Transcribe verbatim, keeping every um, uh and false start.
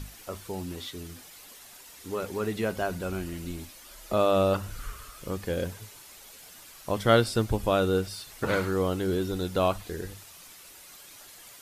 a full mission. What What did you have to have done on your knee? Uh, okay. I'll try to simplify this for everyone who isn't a doctor.